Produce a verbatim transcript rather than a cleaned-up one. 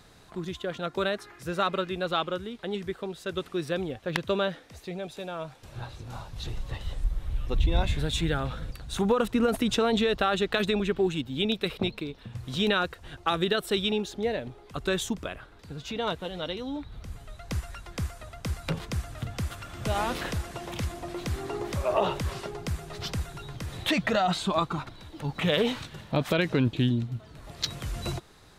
kuřiště až nakonec, ze zábradlí na zábradlí, aniž bychom se dotkli země. Takže Tome, střihneme si na raz, dva, tři, teď. Začínáš? Začínám. Svoboda v téhle challenge je ta, že každý může použít jiné techniky, jinak a vydat se jiným směrem. A to je super. Začínáme tady na railu. Tak. Oh. Ty kráso, aka. OK. A tady končí.